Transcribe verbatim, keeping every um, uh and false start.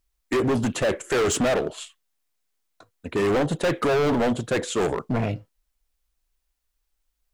it will detect ferrous metals. Okay, it won't detect gold, it won't detect silver. Right.